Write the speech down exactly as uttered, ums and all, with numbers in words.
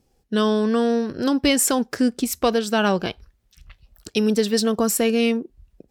Não, não, não pensam que, que isso pode ajudar alguém. E muitas vezes não conseguem